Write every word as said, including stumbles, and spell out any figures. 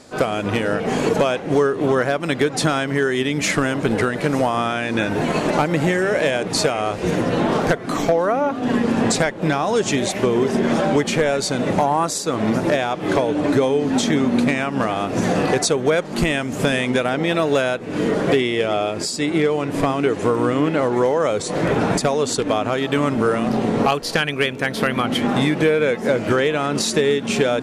on here, but we're we're having a good time here, eating shrimp and drinking wine. And I'm here at uh, Pecora Technologies booth, which has an awesome app called Go To Camera. It's a webcam thing that I'm going to let the uh, C E O and founder Varun Arora tell us about. How you doing, Varun? Outstanding, Graham. Thanks very much. You did a, a great on-stage uh,